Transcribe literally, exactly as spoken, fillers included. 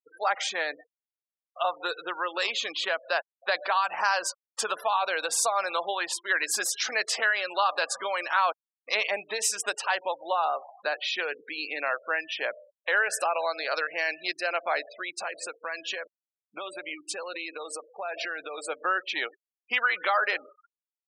reflection of the, the relationship that, that God has to the Father, the Son, and the Holy Spirit. It's this Trinitarian love that's going out. And, and this is the type of love that should be in our friendship. Aristotle, on the other hand, he identified three types of friendship: those of utility, those of pleasure, those of virtue. He regarded